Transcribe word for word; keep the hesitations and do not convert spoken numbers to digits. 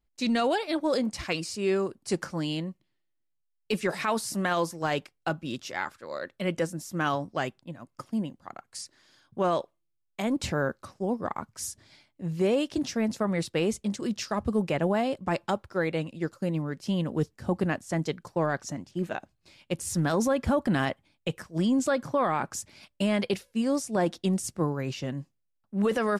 Do you know what it will entice you to clean? If your house smells like a beach afterward and it doesn't smell like, you know, cleaning products. Well, enter Clorox. They can transform your space into a tropical getaway by upgrading your cleaning routine with coconut-scented Clorox Scentiva. It smells like coconut, it cleans like Clorox, and it feels like inspiration. With over